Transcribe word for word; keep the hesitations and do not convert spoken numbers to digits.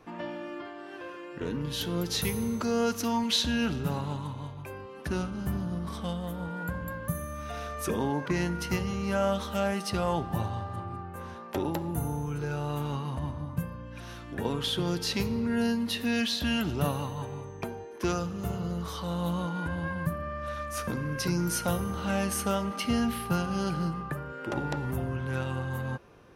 人说情歌总是老的好，走遍天涯海角忘不了。我说情人却是老的好，曾经沧海桑田分不了。